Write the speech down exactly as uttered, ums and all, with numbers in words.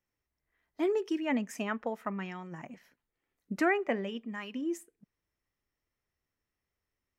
Let me give you an example from my own life. During the late nineties,